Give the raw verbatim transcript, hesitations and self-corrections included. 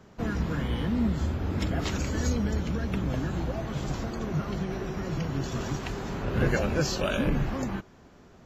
We're going this way.